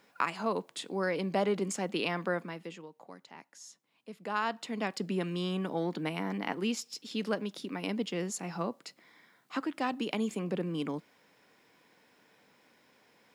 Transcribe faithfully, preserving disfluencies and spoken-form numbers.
I hoped, were embedded inside the amber of my visual cortex. If God turned out to be a mean old man, at least he'd let me keep my images, I hoped. How could God be anything but a mean old